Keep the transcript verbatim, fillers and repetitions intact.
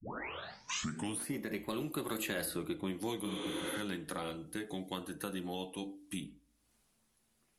Consideri qualunque processo che coinvolga una particella entrante con quantità di moto "p".